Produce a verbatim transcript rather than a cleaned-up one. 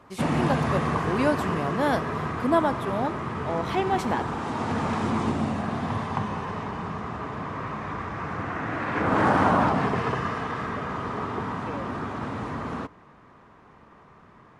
쇼핑 같은 걸 이렇게 보여주면은 그나마 좀 어, 할 맛이 나.